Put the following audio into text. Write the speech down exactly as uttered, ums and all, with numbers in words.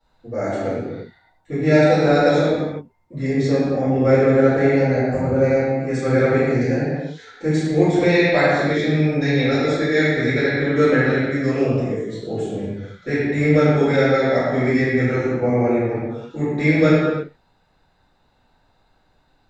आजकल, क्योंकि आजकल ज़्यादातर सब गेम सब मोबाइल वगैरह पे या लैपटॉप वगैरह या पीएस वगैरह पे खेलते हैं। तो एक स्पोर्ट्स में एक पार्टिसिपेशन नहीं है ना, तो उसके लिए फिजिकल एक्टिविटी और मेंटल एक्टिविटी दोनों होती है फिर स्पोर्ट्स में। तो एक टीम वर्क हो गया, अगर आप कोई भी गेम खेल रहे हो, फुटबॉल वॉलीबॉल, तो टीम वर्क